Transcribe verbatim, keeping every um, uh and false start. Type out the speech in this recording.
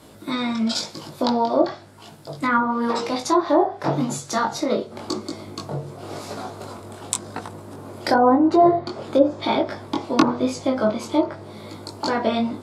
and four. Now we will get our hook and start to loop. Go under this peg, or this peg or this peg, grabbing